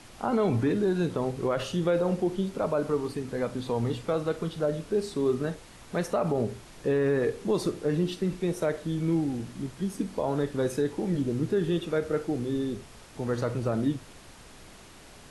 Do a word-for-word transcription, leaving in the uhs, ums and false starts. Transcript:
Ah, não, beleza então. Eu acho que vai dar um pouquinho de trabalho para você entregar pessoalmente por causa da quantidade de pessoas, né? Mas tá bom. É, moço, a gente tem que pensar aqui no, no principal, né? Que vai ser a comida. Muita gente vai para comer, conversar com os amigos.